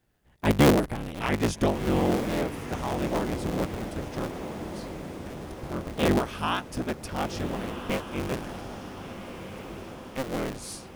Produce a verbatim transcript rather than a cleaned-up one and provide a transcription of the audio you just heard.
I do work on it. I just don't know if the holiday bar needs to work into jerk ones. Perfect. They were hot to the touch, and when I bit into it, it was